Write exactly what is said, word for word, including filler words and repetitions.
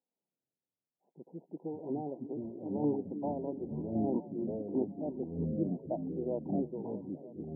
Statistical analysis, along with the biological sciences, can establish the risk factors of alcohol.